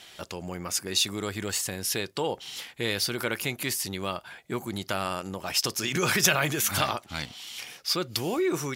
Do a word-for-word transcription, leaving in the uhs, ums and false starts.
だと思いますが、石黒博先生と、えー、それから研究室にはよく似たのが一ついるわけじゃないですか、はいはい、それどういうふう